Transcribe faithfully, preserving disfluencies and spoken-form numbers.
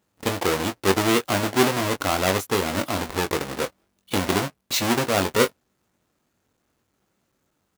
തെൻകോണിൽ പൊതുവെ അനുകൂലമായ കാലാവസ്ഥയാണ് അനുഭവപ്പെടുന്നത്. എങ്കിലും ശീതകാലത്ത്